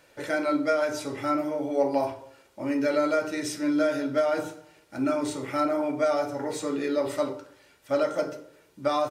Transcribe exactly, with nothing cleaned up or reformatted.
كان الباعث سبحانه هو الله، ومن دلالات اسم الله الباعث أنه سبحانه باعث الرسل إلى الخلق، فلقد بعث